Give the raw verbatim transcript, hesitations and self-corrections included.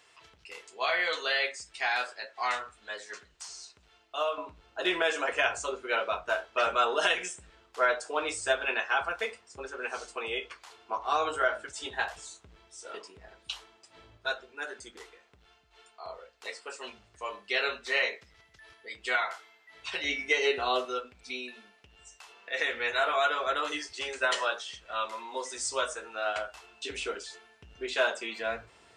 Okay, what are your legs, calves, and arms measurements? Um, I didn't measure my calves, totally forgot about that. But my legs were at twenty-seven and a half, I think. twenty-seven and a half or twenty-eight. My arms were at fifteen halves. So fifteen halves. Nothing, nothing too big. Alright, next question from, from Get 'em Jank. Big John. How do you get in all the jeans? Hey man, I don't, I don't, I don't use jeans that much. Um, I'm mostly sweats and uh, gym shorts. Big shout out to you, John.